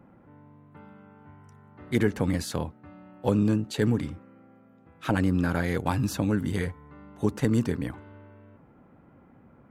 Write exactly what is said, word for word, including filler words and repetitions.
이를 통해서 얻는 재물이 하나님 나라의 완성을 위해 보탬이 되며